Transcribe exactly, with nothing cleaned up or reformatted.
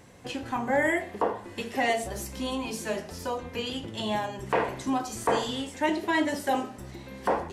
Cucumber, because the skin is uh, so big and too much seeds. Trying to find some